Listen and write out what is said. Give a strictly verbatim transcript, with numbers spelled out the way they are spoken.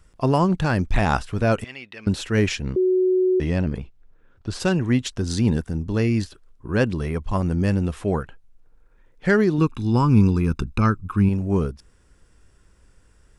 A long time passed without any demonstration of the enemy. The sun reached the zenith and blazed redly upon the men in the fort. Harry looked longingly at the dark green woods.